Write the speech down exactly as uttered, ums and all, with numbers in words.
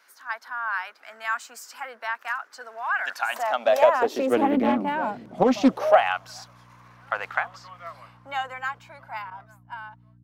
It's high tide, and now she's headed back out to the water. The tide's so, come back yeah, up, so she's, she's ready headed to go. Back out. Horseshoe crabs. Are they crabs? No, they're not true crabs. Uh,